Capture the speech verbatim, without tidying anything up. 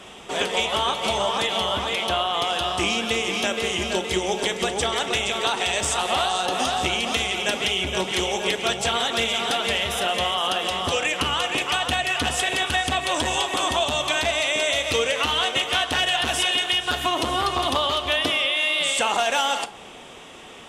दीने नबी को क्यों के बचाने का है सवाल, दीने नबी को क्यों के बचाने का है सवाल। कुरान का दर असल में मफहूम हो गए, कुरान का दर असल में मफहूम हो गए। सहरा